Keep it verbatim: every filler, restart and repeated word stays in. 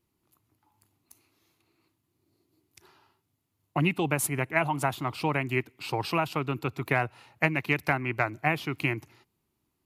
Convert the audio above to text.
A nyitóbeszédek elhangzásának sorrendjét sorsolással döntöttük el, ennek értelmében elsőként